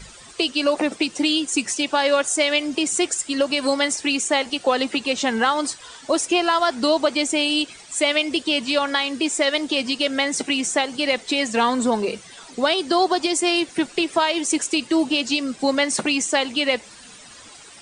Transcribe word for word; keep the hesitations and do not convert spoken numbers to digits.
Kilo, तिरेपन, पैंसठ और छिहत्तर किलो के वुमेन्स फ्री स्टाइल की क्वालिफिकेशन राउंड्स। उसके अलावा दो बजे से ही सत्तर केजी और सत्तानवे केजी के मेंस फ्री स्टाइल की रेपचेज राउंड्स होंगे। वहीं दो बजे से ही पचपन, बासठ केजी वुमेन्स फ्री स्टाइल की रेप